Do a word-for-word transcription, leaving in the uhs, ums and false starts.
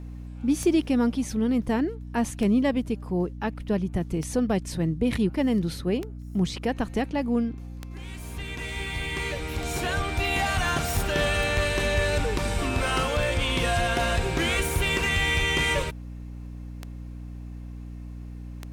Bizirik emankizun honetan, azken hilabeteko aktualitate zonbait zuen berri ukanen duzue, musika tarteak lagun.